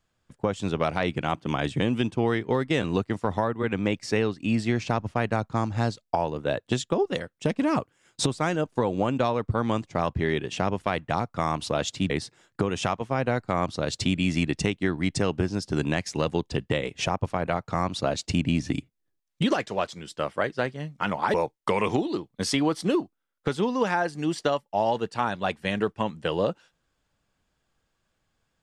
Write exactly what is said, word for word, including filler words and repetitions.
Questions about how you can optimize your inventory, or again, looking for hardware to make sales easier, Shopify dot com has all of that. Just go there, check it out. So sign up for a one dollar per month trial period at Shopify dot com slash T D Z. Go to Shopify dot com slash T D Z to take your retail business to the next level today. Shopify dot com slash T D Z. You like to watch new stuff, right, Zygang? I know. I will go to Hulu and see what's new, because Hulu has new stuff all the time, like Vanderpump Villa.